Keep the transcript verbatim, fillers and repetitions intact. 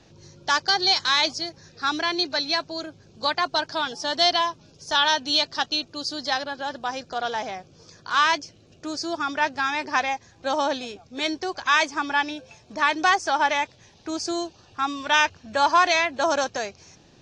ताकरले आज हमरानी बलियापुर गोटा प्रखंड सदैरा साड़ा दिए खातिर टूसू जागरण रथ बाहिर करला है। आज टूसू हमरा गाँवे घरे रहली मेंतुक आज हमरानी धानबाद शहर एक टूसू हमरा डहर डहरत।